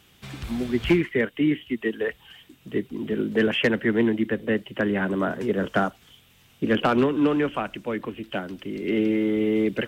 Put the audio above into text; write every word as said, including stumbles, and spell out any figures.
musicisti e artisti delle, de, de, della scena più o meno indipendente italiana, ma in realtà in realtà non, non ne ho fatti poi così tanti, e per,